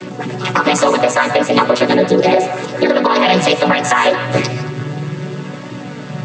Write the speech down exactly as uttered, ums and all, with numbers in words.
Okay, so with the sign facing up, what you're going to do is, you're going to go ahead and take the right side.